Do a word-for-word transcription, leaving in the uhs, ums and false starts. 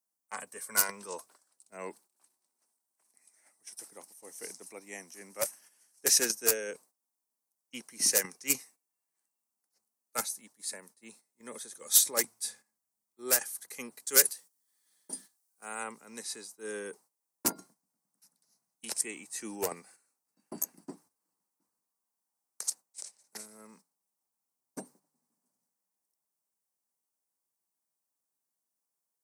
at a different angle. Now, I wish I took it off before I fitted the bloody engine, but this is the E P seventy. That's the E P seventy. You notice it's got a slight left kink to it. Um, and this is the E P eighty-two one. Um,